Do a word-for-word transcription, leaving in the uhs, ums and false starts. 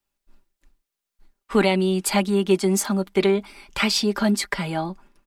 후람이 자기에게 준 성읍들을 다시 건축하여